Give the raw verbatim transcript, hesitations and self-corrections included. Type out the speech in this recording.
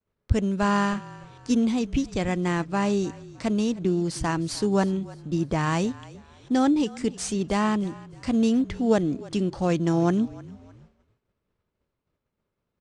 เพิ่นว่ากินให้พิจารณาไว้คะเนดูสามส่วนดีได้นอนให้ขึ้นสี่ด้านคะนิ้งทวนจึงคอยนอน